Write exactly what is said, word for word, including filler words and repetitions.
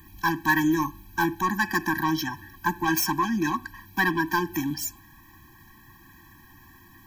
al Perelló, al port de Catarroja, a qualsevol lloc per a matar el temps.